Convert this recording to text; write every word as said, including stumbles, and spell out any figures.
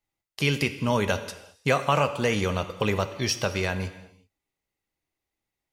Kiltit noidat ja arat leijonat olivat ystäviäni.